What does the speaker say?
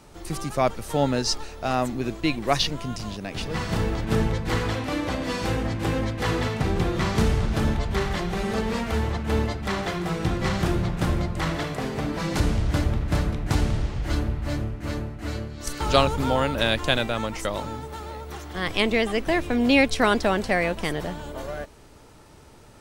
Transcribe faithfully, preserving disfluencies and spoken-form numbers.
fifty-five performers um, with a big Russian contingent actually. Jonathan Morin, uh, Canada, Montreal. Uh, Andrea Ziegler from near Toronto, Ontario, Canada.